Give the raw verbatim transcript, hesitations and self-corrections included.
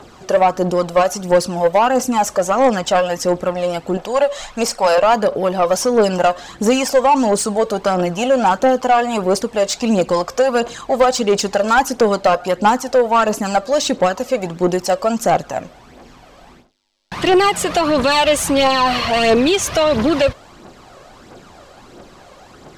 Тривати до двадцять восьмого вересня, сказала начальниця управління культури міської ради Ольга Василиндра. За її словами, у суботу та неділю на театральній виступлять шкільні колективи. Увечері чотирнадцятого та п'ятнадцятого вересня на площі Петефі відбудуться концерти. тринадцятого вересня місто буде